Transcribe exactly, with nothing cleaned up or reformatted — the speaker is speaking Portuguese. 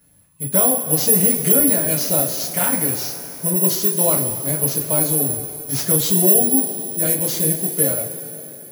Então, você reganha essas cargas quando você dorme, né? Você faz um descanso longo e aí você recupera.